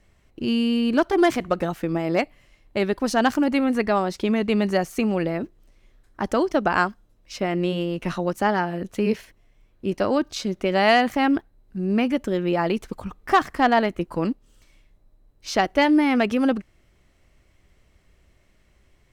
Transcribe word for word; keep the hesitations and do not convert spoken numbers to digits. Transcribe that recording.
היא לא תומכת בגרפים האלה, וכמו שאנחנו יודעים את זה, גם המשקיעים יודעים את זה, אז שימו לב. הטעות הבאה, שאני ככה רוצה להציף, היא טעות שתראה לכם מגה טריוויאלית, וכל כך קלה לתיקון, שאתם מגיעים לפגיעה,